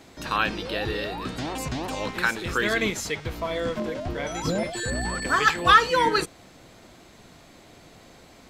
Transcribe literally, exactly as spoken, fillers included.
time to get it. It's all kind of crazy. Is there any signifier of the gravity switch? Like a visual why are you always...